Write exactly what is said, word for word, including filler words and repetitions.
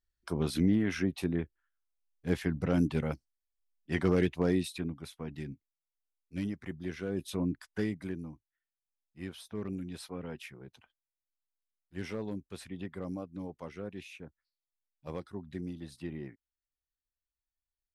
змеи жители Эфельбрандера, и говорит: воистину, господин, ныне приближается он к Тейглину и в сторону не сворачивает. Лежал он посреди громадного пожарища, а вокруг дымились деревья.